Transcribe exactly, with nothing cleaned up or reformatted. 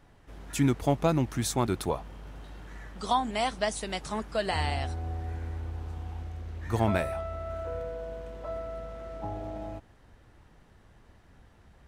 Tu ne prends pas non plus soin de toi. Grand-mère va se mettre en colère. Grand-mère.